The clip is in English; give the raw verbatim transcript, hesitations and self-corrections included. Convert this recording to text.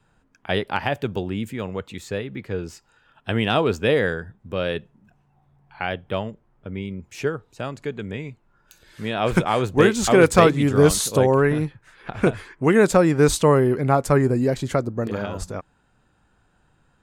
I, I have to believe you on what you say because, I mean, I was there, but I don't, I mean, sure, sounds good to me. I mean, I was, I was. We're ba- just going to tell you drunk. this story. Like, We're going to tell you this story and not tell you that you actually tried to burn yeah. the house down.